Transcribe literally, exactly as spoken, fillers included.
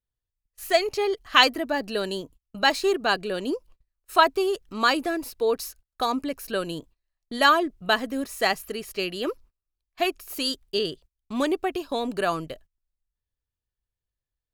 Central హైదరాబాద్లోని బషీర్బాగ్లోని Fateh Maidan sports కాంప్లెక్స్లోని Lal Bahadur Sastry stadium HCA మునుపటి home ground.